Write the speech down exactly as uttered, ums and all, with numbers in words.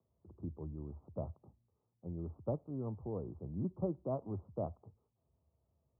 people you respect. And you respect your employees. And you take that respect